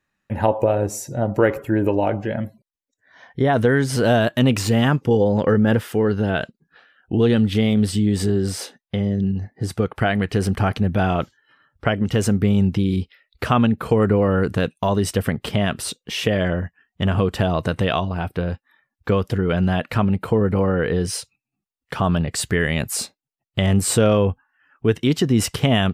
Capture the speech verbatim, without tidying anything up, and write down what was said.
and help us uh, break through the logjam. Yeah, there's uh, an example or metaphor that William James uses in his book Pragmatism, talking about pragmatism being the common corridor that all these different camps share in a hotel that they all have to go through. And that common corridor is common experience. And so with each of these camps,